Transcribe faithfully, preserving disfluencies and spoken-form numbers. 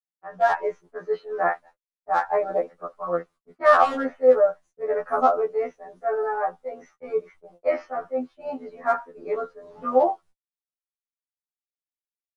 And that is the position that, that I would like to put forward. You can't always say, well, we're going to come up with this and da da da, and things stay the same. If something changes, you have to be able to know